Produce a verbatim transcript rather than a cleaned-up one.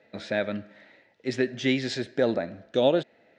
seven is that Jesus is building. God is